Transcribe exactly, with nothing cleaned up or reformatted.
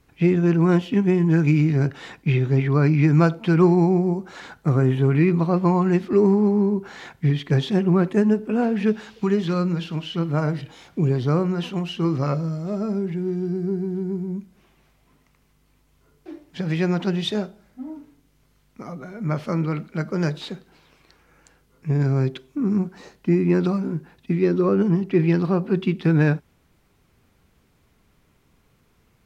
J'irai loin sur une rive, j'irai joyeux matelot, résolu bravant les flots, jusqu'à cette lointaine plage où les hommes sont sauvages, où les hommes sont sauvages. Vous avez jamais entendu ça? Ah ben, ma femme doit la connaître, ça. Tu viendras, tu viendras, tu viendras, petite mère.